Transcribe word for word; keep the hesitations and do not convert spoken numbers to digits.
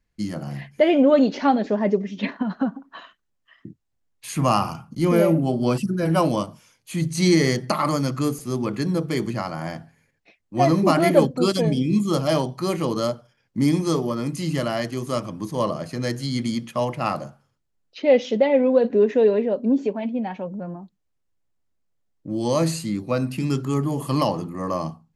记下来。但是如果你唱的时候，它就不是这样。是吧？因为对，我我现在让我去借大段的歌词，我真的背不下来。我能把这但副歌的首歌的部分，名字还有歌手的名字我能记下来，就算很不错了。现在记忆力超差的。确实，但是如果比如说有一首你喜欢听哪首歌吗？我喜欢听的歌都是很老的歌了。